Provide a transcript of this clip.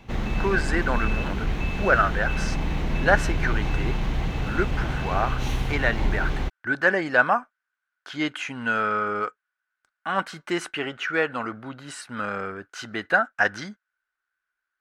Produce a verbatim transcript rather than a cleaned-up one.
causées dans le monde, ou à l'inverse, la sécurité, le pouvoir et la liberté. Le Dalai Lama, qui est une euh, entité spirituelle dans le bouddhisme euh, tibétain, a dit